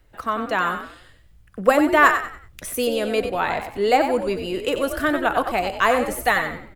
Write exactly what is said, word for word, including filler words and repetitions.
calm down. When that senior midwife leveled with you, it was kind of like, okay, I understand.